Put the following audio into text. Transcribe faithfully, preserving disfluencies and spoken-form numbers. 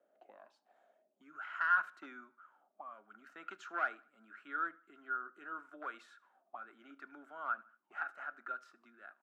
podcast. You have to, uh, when you think it's right and you hear it in your inner voice uh, that you need to move on, you have to have the guts to do that.